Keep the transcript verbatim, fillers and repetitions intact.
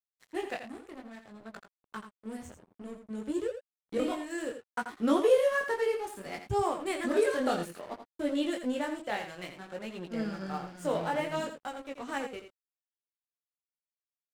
なんかなんて名前かな、なんかあごめんなさい、の伸びるっていうあ伸びるは食べれますね。そうね、なんか伸びるなんですか。そうニルニラみたいなね、なんかネギみたいななんか、そうあれがあの結構生えて